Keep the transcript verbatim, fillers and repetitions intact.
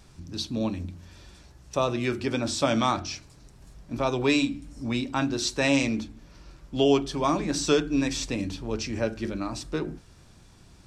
this morning. Father, you have given us so much. And Father, we we understand, Lord, to only a certain extent what you have given us. But